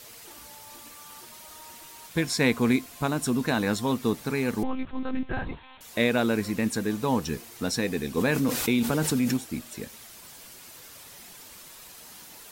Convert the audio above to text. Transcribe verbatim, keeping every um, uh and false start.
Per secoli, Palazzo Ducale ha svolto tre ruoli fondamentali. Era la residenza del Doge, la sede del governo e il palazzo di giustizia.